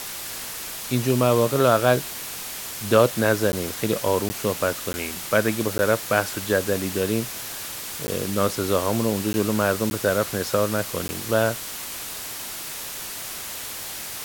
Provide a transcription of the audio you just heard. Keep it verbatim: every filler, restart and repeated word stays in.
اینجور مواقع لااقل داد نزنیم، خیلی آروم صحبت کنیم. بعد اگه با طرف بحث و جدلی داریم ناسزاهامون رو اونجا جلو مردم به طرف نثار نکنیم و